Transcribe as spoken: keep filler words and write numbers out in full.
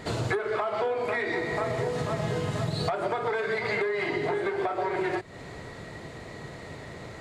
एक खातून की अजमत रेजी की गई, मुस्लिम खातून की